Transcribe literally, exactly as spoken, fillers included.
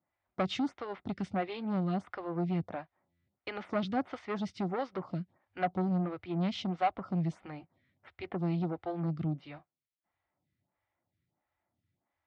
почувствовав прикосновение ласкового ветра, и наслаждаться свежестью воздуха, наполненного пьянящим запахом весны, впитывая его полной грудью.